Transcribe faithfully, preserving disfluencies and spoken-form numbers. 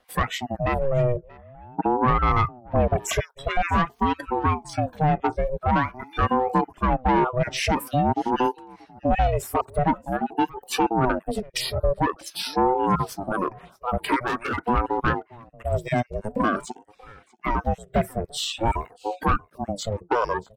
fictional novel where we have a two-player, I think, around two players in Bright and Girl that play by Red Sheffield. Really fucked it up, really didn't tell me it was a true ripped true for a minute. I came out here playing with him, it was the end of the bird. And it was a difference, right? Great points and birds.